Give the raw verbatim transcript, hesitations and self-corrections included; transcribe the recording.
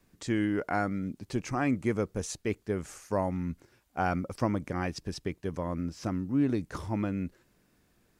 to um, to try and give a perspective from um, from a guide's perspective on some really common